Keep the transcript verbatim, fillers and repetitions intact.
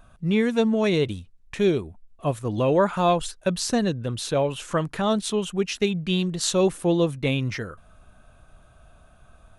Near the moiety, too, of the lower house absented themselves from counsels which they deemed so full of danger.